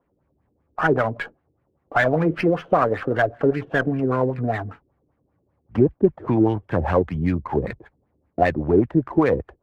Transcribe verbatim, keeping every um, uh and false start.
I don't. I only feel sorry for that thirty-seven-year-old man. Get the tools to help you quit at way to quit